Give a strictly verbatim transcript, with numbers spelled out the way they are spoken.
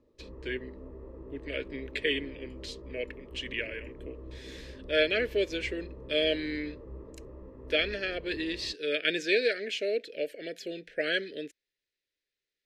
dem guten alten Kane und Nod und G D I und Co. Äh, nach wie vor sehr schön. Ähm, dann habe ich äh, eine Serie angeschaut auf Amazon Prime und